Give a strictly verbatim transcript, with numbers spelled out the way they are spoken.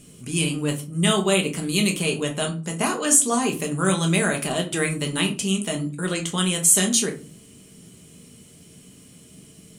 being with no way to communicate with them, but that was life in rural America during the nineteenth and early twentieth century.